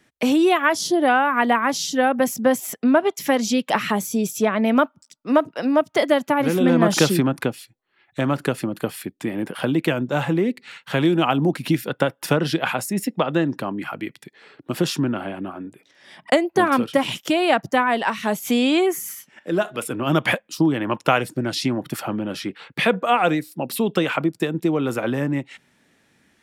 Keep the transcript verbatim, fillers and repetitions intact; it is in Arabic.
هي عشرة على عشرة بس بس ما بتفرجيك أحاسيس، يعني ما بت ما ب... ما بتقدر تعرف منها شيء. لا لا, لا ما تكفي شي. ما تكفي ايه ما تكفي ما تكفي يعني خليكي عند أهلك، خليهم يعلموكي كيف تفرجي أحاسيسك، بعدين كامي حبيبتي ما فيش منها يعني عندي. أنت عم تحكي يا بتاع الأحاسيس؟ لا بس إنه أنا بحب شو يعني ما بتعرف منها شيء وما بتفهم منها شيء، بحب أعرف مبسوطة يا حبيبتي أنت ولا زعلانة.